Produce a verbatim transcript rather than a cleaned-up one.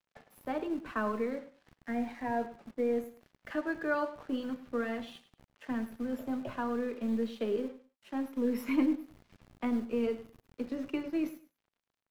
setting powder, I have this CoverGirl Clean Fresh translucent powder in the shade Translucent, and it it just gives me